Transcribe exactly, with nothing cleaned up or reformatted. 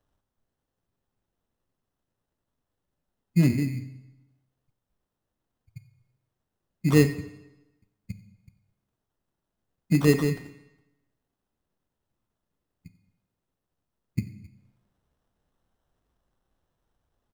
हुँ, हुँ। जी। जी, जी।